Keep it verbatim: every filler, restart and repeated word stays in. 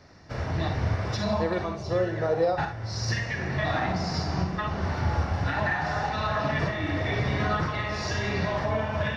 Everyone's through, no doubt. Second place.